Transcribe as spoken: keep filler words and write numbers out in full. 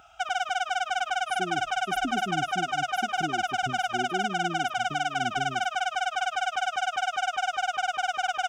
So, just because you can't articulate the principle doesn't mean it's bad and bad.